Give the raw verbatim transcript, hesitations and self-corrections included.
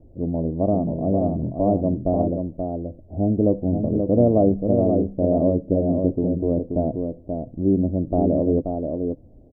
kun mä olin varannut ajan paikan päälle, päälle. Henkilökunta oli todella ystävällistä ja oikein niin tuntui, että, että viimeisen päälle oli jo, päälle oli jo